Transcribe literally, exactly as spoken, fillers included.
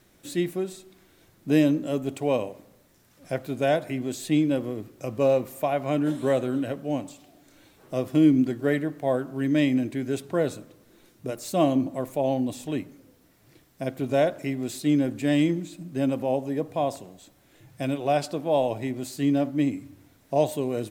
Cephas, then of the twelve. After that he was seen of a, above five hundred brethren at once, of whom the greater part remain unto this present, but some are fallen asleep. After that he was seen of James, then of all the apostles. And at last of all he was seen of me, also as